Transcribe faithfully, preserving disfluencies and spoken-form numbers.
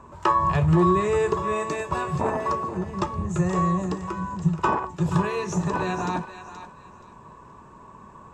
And we're living in the present, the present that I